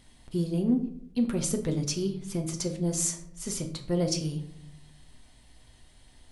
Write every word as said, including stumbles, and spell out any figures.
feeling, impressibility, sensitiveness, susceptibility.